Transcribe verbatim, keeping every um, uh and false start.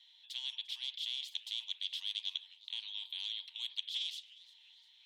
time to trade Chase, the team would be trading him at a low value point, but geez,